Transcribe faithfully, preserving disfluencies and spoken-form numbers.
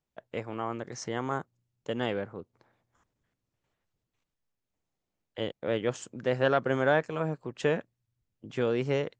Es una banda que se llama The Neighborhood. Eh, ellos, desde la primera vez que los escuché, yo dije,